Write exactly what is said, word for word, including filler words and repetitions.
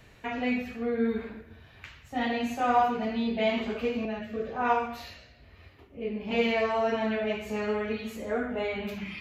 Right leg through, standing soft with the knee bent or kicking that foot out. Inhale, and on your exhale, release airplane.